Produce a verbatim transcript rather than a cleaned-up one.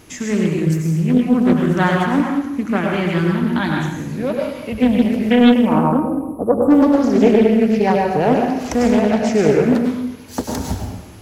Şuraya göstereyim. Burada da zaten yukarıda yazanların aynısı yazıyor. Dediğim gibi benim aldım. O da kırmızı ile benim bir fiyattı. Şöyle açıyorum.